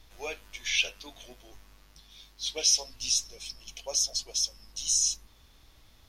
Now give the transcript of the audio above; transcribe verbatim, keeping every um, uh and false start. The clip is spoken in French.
Bois du Château Grosbeau, soixante-dix-neuf mille trois cent soixante-dix